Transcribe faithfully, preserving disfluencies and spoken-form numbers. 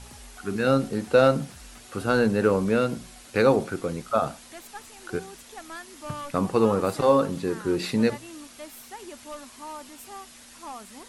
그러면 일단 부산에 내려오면 배가 고플 거니까 그 남포동을 가서 이제 그 시내